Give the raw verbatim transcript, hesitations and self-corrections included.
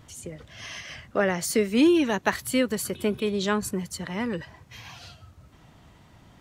Voilà, se vivre à partir de cette intelligence naturelle